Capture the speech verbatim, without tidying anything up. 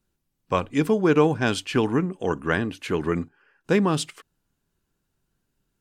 But if a widow has children or grandchildren, they must